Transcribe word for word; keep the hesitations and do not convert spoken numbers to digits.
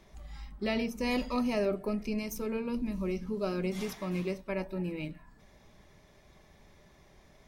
La lista del ojeador contiene solo los mejores jugadores disponibles para tu nivel.